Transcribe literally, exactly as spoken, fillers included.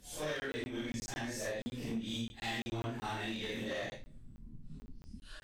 Sawyer in movies kind of said you can beat anyone on any given day.